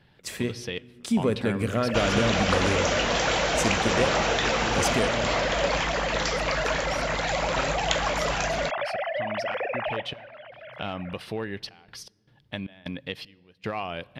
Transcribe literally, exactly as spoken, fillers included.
Tu fais, c'est qui va être le grand gagnant du gagnant? C'est le Québec. Parce que... It comes out of your paycheck um, before you're taxed. And then if you withdraw it